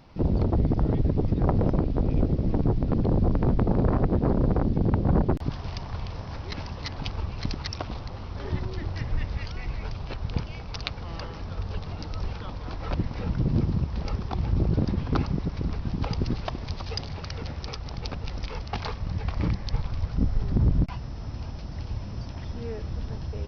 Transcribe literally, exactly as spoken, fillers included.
Cute.